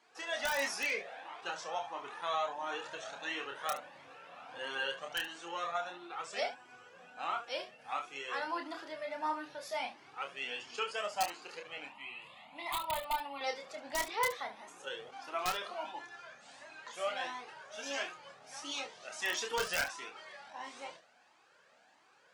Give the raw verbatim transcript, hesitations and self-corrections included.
تينا جاي الزين سوقنا بالحار وهاي اختش خطيه بالحار. أه تعطين الزوار هذا العصير؟ ايه؟ ها؟ ايه؟ عافيه. انا مود نخدم الامام الحسين. عافيه، شو سنه صار تخدمين انت؟ من اول ما انولدت بقد هالخل هسه. ايوه، السلام عليكم امو. شلونك؟ شو اسمك؟ حسين. حسين، شو توزع حسين؟